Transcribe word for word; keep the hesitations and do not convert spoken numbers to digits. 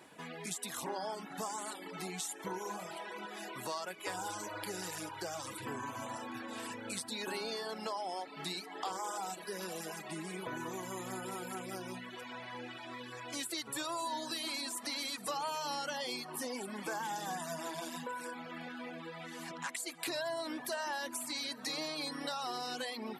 is die grondpad, die spoor waar ek elke dag loop, is die reën op die aarde, die woord, is die doel, is die waarheid en weg, ek sien kind, ek sien dienaar en